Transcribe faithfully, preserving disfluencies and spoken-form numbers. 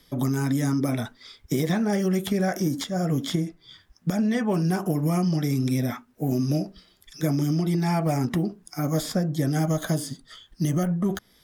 ogwo n'alyambala era n'ayolekera ekyalo kye. Banne bonna olwamulengera omwo nga mwe muli n'abantu abasajja n'abakazi ne badduka